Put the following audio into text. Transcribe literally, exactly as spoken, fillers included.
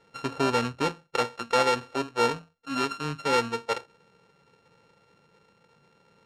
su juventud practicaba el fútbol y es hincha del Deportivo.